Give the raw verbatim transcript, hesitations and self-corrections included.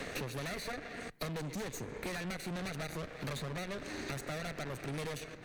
los de la E S A en veintiocho, que era el máximo más bajo reservado hasta ahora para los primeros